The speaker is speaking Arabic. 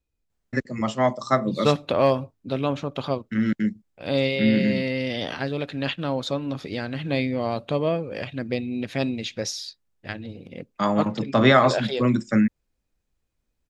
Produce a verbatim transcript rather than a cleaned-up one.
ده كان مشروع تخرج اصلا. بالظبط اه، ده اللي هو مشروع التخرج. امم. امم. آه عايز اقول لك ان احنا وصلنا في، يعني احنا يعتبر احنا بنفنش بس يعني اه، ما انت خط الطبيعة اصلا الاخير. تكون بتفنن.